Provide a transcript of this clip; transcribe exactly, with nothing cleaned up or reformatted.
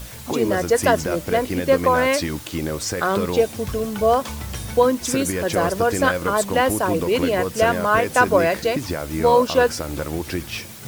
जे नाच्याच चाचणींतल्यान कितें कळ्ळें? आमचें कुटुंब पंचवीस हजार वर्सां आदल्या सायबेरियांतल्या माल्टा बोयाचें वंशज.